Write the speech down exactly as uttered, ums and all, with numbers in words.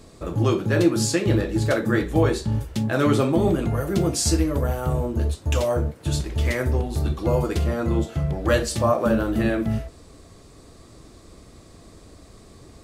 the blue, but then he was singing it. He's got a great voice. And there was a moment where everyone's sitting around, it's dark, just the candles, the glow of the candles, a red spotlight on him.